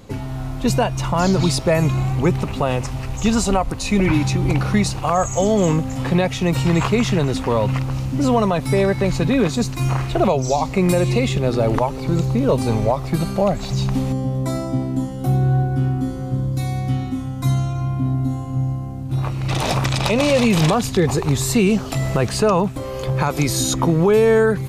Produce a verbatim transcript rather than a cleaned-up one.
Just that time that we spend with the plants gives us an opportunity to increase our own connection and communication in this world. This is one of my favorite things to do, is just sort of a walking meditation as I walk through the fields and walk through the forests. Any of these mustards that you see, like so, have these square